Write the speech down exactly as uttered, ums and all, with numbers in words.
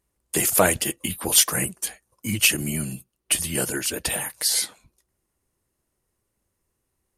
They fight at equal strength, each immune to the other's attacks.